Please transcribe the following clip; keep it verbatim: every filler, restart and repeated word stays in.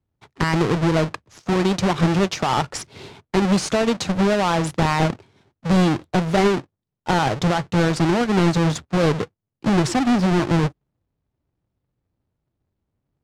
and it would be like forty to one hundred trucks. And we started to realize that the event uh, directors and organizers would, you know, sometimes we weren't really